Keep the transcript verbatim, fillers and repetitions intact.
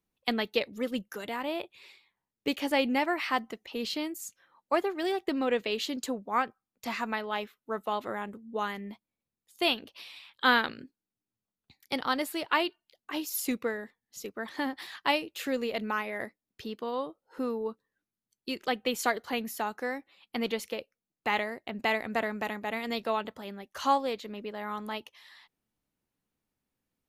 and like get really good at it, because I never had the patience or the really like the motivation to want to have my life revolve around one thing. Um, and honestly, I, I super, super, I truly admire people who like they start playing soccer and they just get better and better and better and better and better, and they go on to play in like college, and maybe they're on like